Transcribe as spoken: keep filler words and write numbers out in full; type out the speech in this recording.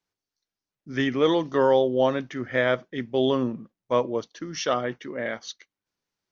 The little girl wanted to have a balloon, but was too shy to ask.